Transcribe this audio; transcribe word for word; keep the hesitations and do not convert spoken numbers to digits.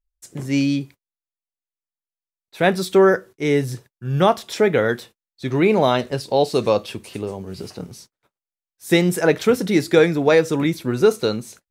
the transistor is not triggered, the green line is also about two kilo ohm resistance. Since electricity is going the way of the least resistance,